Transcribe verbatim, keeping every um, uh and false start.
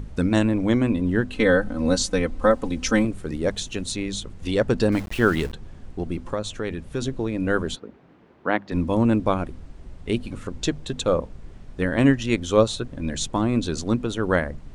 The men and women in your care, unless they have properly trained for the exigencies of the epidemic period, will be prostrated physically and nervously, racked in bone and body, aching from tip to toe, their energy exhausted and their spines as limp as a rag.